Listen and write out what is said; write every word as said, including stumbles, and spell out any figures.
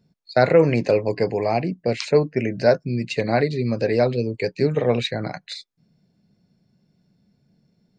S'ha reunit el vocabulari per ser utilitzat en diccionaris i materials educatius relacionats.